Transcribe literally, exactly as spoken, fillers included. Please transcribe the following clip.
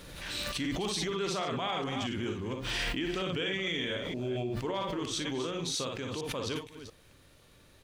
que conseguiu desarmar o indivíduo. E também o próprio segurança tentou fazer o que